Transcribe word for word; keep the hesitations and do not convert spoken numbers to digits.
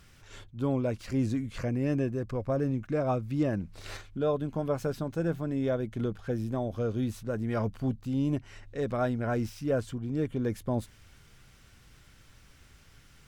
dont la crise ukrainienne et des pourparlers nucléaires à Vienne. Lors d'une conversation téléphonique avec le président russe Vladimir Poutine, Ebrahim Raïssi a souligné que l'expansion